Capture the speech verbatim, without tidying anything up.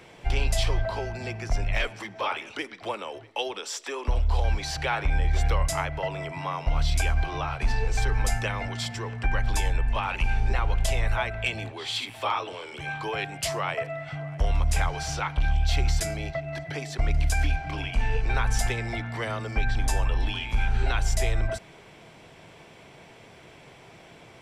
Gang chokehold niggas and everybody. Big one oh older, still don't call me Scotty, nigga. Start eyeballing your mom while she at Pilates. Insert my downward stroke directly in the body. Now I can't hide anywhere, she following me. Go ahead and try it. On my Kawasaki, chasing me, the pace will make your feet bleed. Not standing your ground, it makes me wanna leave. Not standing